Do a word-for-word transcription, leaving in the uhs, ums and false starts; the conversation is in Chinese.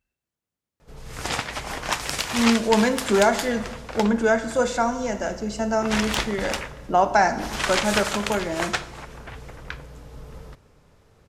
嗯，我们主要是我们主要是做商业的，就相当于是老板和他的合伙人。